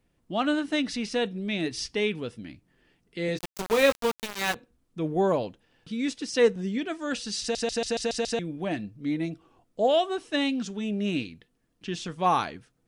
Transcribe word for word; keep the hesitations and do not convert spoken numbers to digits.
One of the things he said to me that stayed with me is the way of looking at the world. He used to say that the universe is set you win, meaning all the things we need to survive